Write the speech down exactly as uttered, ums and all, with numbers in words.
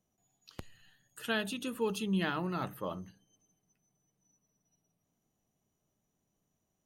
Credi dy fod hi'n iawn, Arfon.